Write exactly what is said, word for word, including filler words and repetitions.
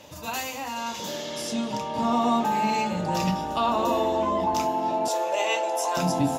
To call me like, oh, too many times before.